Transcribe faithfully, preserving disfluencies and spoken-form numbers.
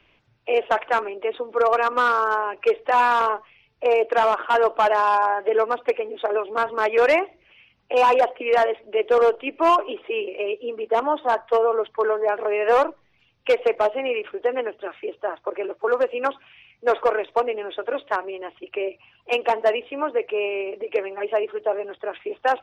Exactamente, es un programa que está eh, trabajado para de los más pequeños a los más mayores. Eh, hay actividades de todo tipo y sí, eh, invitamos a todos los pueblos de alrededor que se pasen y disfruten de nuestras fiestas, porque los pueblos vecinos nos corresponden y nosotros también, así que encantadísimos de que, de que vengáis a disfrutar de nuestras fiestas.